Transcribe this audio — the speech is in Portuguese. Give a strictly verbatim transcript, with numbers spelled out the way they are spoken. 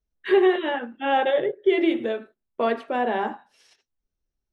Para, querida, pode parar.